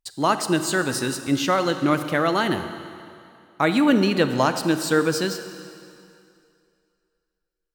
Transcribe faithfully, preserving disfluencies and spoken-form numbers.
Locksmith Services in Charlotte, North Carolina. Are you in need of locksmith services?